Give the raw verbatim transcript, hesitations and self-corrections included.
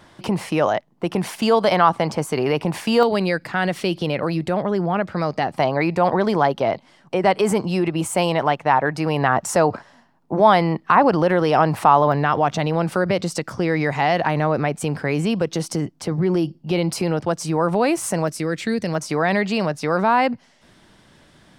can feel it. They can feel the inauthenticity. They can feel when you're kind of faking it, or you don't really want to promote that thing, or you don't really like it. That isn't you to be saying it like that or doing that. So one, I would literally unfollow and not watch anyone for a bit just to clear your head. I know it might seem crazy, but just to to really get in tune with what's your voice and what's your truth and what's your energy and what's your vibe.